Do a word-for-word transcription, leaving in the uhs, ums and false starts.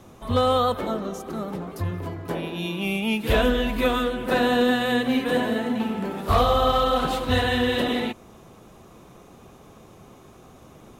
Love has come to me. Gel gör beni beni aşk ne?